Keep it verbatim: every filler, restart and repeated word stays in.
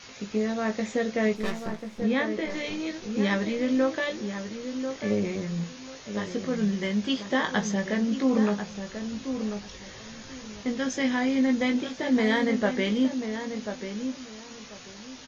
que quedaba acá cerca de casa. Y antes de ir y abrir el local, eh, pasé por el dentista a sacar un turno. Entonces ahí en el dentista me dan el papelito, me dan el papelito